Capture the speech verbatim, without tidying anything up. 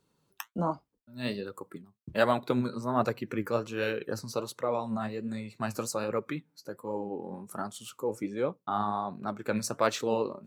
No. Nejde dokopy, no. Ja mám k tomu znova taký príklad, že ja som sa rozprával na jedných majstrovstvách Európy s takou francúzskou fyzio a napríklad mi sa páčilo